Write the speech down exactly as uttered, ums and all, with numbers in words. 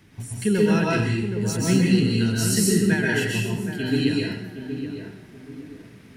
Kilavadi is mainly in the civil parish of Kilia.